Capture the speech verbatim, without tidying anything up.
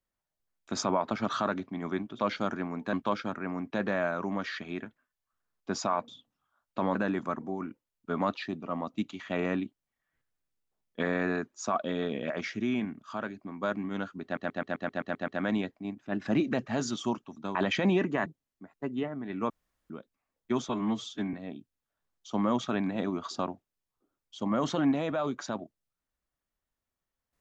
في سبعتاشر خرجت من يوفنتوس، تمنتاشر ريمونتادا تمنتاشر ريمونتادا روما الشهيرة، تسعة تمنتاشر ليفربول بماتش دراماتيكي خيالي، آه، تسع- آه، عشرين خرجت من بايرن ميونخ ب تمنية اتنين. فالفريق ده اتهز صورته في دوري علشان يرجع، محتاج يعمل اللي هو دلوقتي، يوصل لنص النهائي، ثم يوصل النهائي ويخسره، ثم يوصل النهائي بقى ويكسبه.